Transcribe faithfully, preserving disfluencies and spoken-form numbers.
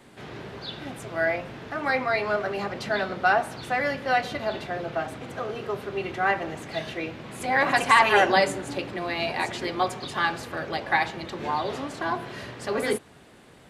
That's a worry. I'm worried Maureen won't let me have a turn on the bus, because I really feel I should have a turn on the bus. It's illegal for me to drive in this country. Sarah That's has exciting. had her license taken away actually multiple times for like crashing into walls and stuff. So we really